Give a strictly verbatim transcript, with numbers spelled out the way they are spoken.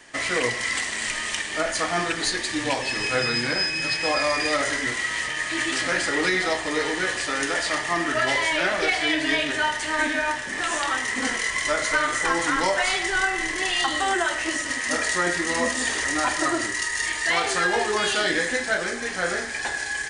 Sure. That's one hundred sixty watts you're pedaling there. That's quite hard work, isn't it? Okay, so we'll ease off a little bit. So that's one hundred watts now. That's easy, isn't it? That's down to forty watts. That's twenty watts, and that's nothing. Right, so what we want to show you there, keep pedaling, keep pedaling.